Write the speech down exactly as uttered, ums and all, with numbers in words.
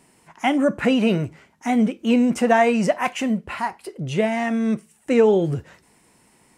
And repeating, and in today's action-packed, jam-filled